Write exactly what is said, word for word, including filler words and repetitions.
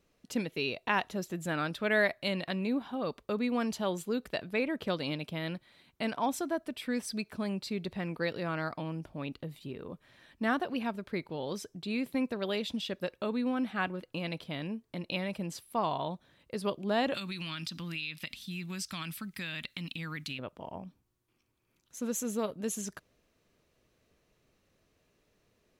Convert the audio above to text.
Timothy, at Toasted Zen on Twitter, in A New Hope, Obi-Wan tells Luke that Vader killed Anakin, and also that the truths we cling to depend greatly on our own point of view. Now that we have the prequels, do you think the relationship that Obi-Wan had with Anakin and Anakin's fall is what led Obi-Wan to believe that he was gone for good and irredeemable? So this is a, this is a